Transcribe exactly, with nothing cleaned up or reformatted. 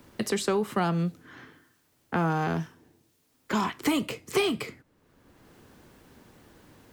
minutes or so from, uh, God, think, think.